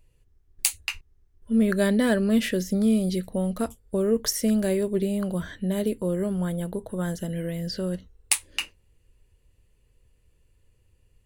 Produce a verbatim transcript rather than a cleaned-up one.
Omu Uganda harimu enshozi nyingi kwonka orurikusingayo oburaingwa nari orw'omu mwanya gw'okubanza ni Rwenzori.